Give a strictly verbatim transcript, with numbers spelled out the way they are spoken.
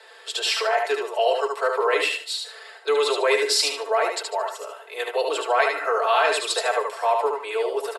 was distracted with all her preparations. There was a way that seemed right to Martha, and what was right in her eyes was to have a proper meal with an